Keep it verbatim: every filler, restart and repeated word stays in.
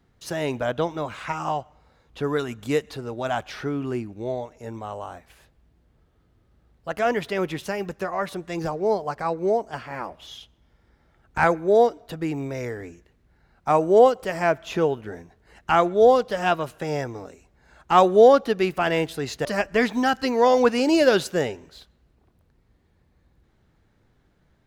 saying, but I don't know how to really get to the what I truly want in my life. Like, I understand what you're saying, but there are some things I want. Like, I want a house. I want to be married. I want to have children. I want to have a family. I want to be financially stable. There's nothing wrong with any of those things.